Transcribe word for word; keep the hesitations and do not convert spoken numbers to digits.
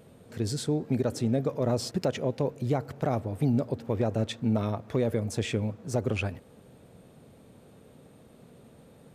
kryzysu migracyjnego oraz pytać o to, jak prawo winno odpowiadać na pojawiające się zagrożenia.